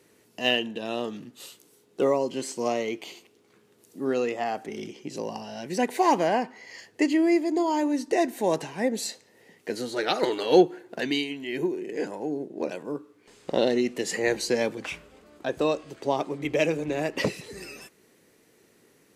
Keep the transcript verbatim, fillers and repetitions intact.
And um, they're all just like really happy he's alive. He's like, Father, did you even know I was dead four times? Because I was like, I don't know. I mean, you, you know, whatever. I'd eat this ham sandwich. I thought the plot would be better than that.